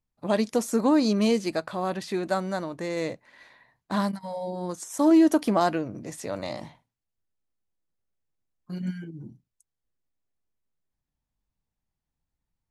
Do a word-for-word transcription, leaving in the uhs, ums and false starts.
割とすごいイメージが変わる集団なので、あのーそういう時もあるんですよね。うん。